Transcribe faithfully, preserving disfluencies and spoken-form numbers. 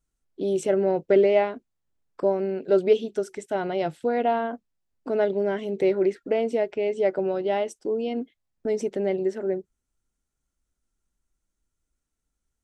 y se armó pelea con los viejitos que estaban ahí afuera, con alguna gente de jurisprudencia que decía como ya estudien, no inciten el desorden